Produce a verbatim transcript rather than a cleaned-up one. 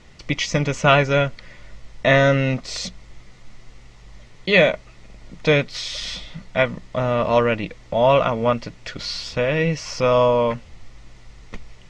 speech synthesizer, and yeah, that's uh, already all I wanted to say. So